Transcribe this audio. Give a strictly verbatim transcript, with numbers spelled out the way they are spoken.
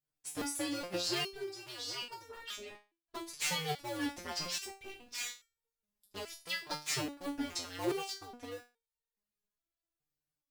Stosuję ziemię dźwignię odważnie od trzech lat dwadzieścia pięć. I w tym odcinku będziemy mówić o tym,